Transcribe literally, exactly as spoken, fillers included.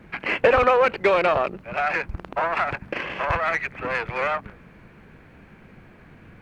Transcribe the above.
They don't know what's going on. And I, all I, all I can say is, well,